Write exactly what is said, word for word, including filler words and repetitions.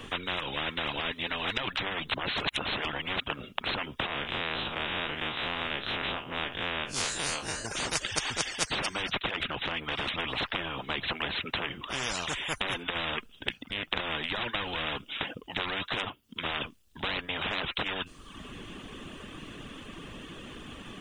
I know, I know. I, you know, I know Jerry, my sister's here, and you've been some part, some educational thing that his little scale makes him listen to. Yeah. And uh, y- uh, y'all know uh, Veruca, my brand new half kid.